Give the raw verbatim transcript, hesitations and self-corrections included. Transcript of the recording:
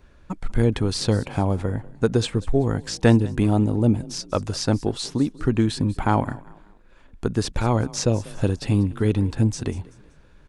I'm not prepared to assert, however, that this rapport extended beyond the limits of the simple sleep-producing power, but this power itself had attained great intensity.